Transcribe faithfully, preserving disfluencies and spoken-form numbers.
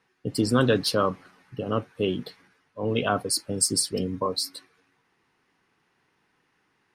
It is not their job, they are not paid, only have expenses reimbursed.